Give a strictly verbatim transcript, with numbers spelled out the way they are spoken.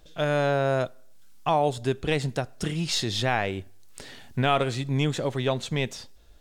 Uh, als de presentatrice zei... Nou, er is iets nieuws over Jan Smit.